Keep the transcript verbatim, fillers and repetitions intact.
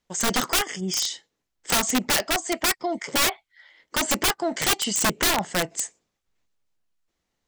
Ça veut dire quoi, riche? Enfin, c'est pas, quand c'est pas concret, quand c'est pas concret, tu sais pas, en fait.